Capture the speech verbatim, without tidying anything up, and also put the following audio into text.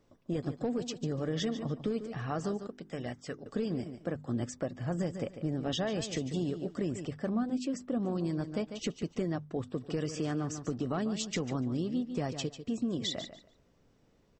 Янукович і його режим готують газову капітуляцію України, переконує експерт газети. Він вважає, що дії українських керманичів спрямовані на те, щоб піти на поступки росіянам в сподіванні, що вони віддячать пізніше.